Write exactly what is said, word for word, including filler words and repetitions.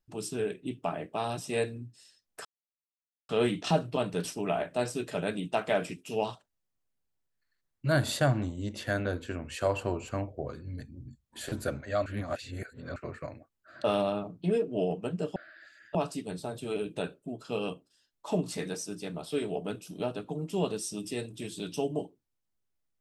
不是一百八先可以判断的出来，但是可能你大概要去抓。那像你一天的这种销售生活，你们是怎么样去养息？你能说说吗？呃，因为我们的话基本上就等顾客空闲的时间嘛，所以我们主要的工作的时间就是周末。